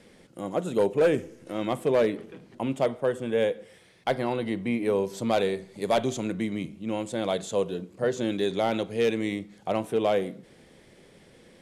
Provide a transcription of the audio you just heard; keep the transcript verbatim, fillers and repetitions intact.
Um, I just go play. Um, I feel like I'm the type of person that I can only get beat if somebody, if I do something to beat me. You know what I'm saying? Like, so the person that's lined up ahead of me, I don't feel like